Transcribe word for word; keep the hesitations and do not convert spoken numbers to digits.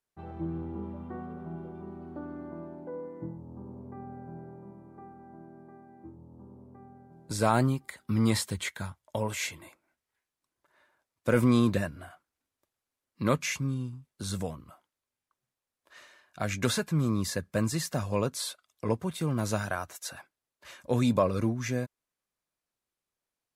Zánik městečka Olšiny. První den. Noční zvon. Až do setmění se penzista Holec lopotil na zahrádce. Ohýbal růže,